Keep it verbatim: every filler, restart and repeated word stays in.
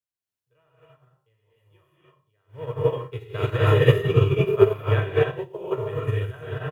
Drama, emoción y amor está